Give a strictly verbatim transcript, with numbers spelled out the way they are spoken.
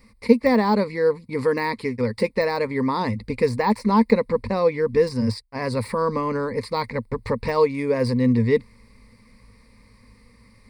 take that out of your, your vernacular, take that out of your mind, because that's not going to propel your business as a firm owner. It's not going to pr- propel you as an individual.